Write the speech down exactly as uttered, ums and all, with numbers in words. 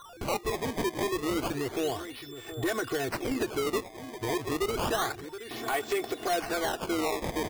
Opposition universion reform. Democrats indicated they'll give it a shot. I think the president has to